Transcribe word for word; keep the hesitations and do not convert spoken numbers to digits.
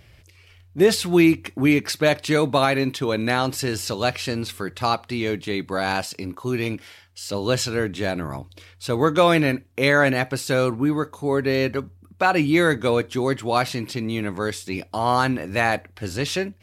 This week, we expect Joe Biden to announce his selections for top D O J brass, including Solicitor General. So we're going to air an episode we recorded about a year ago at George Washington University on that position.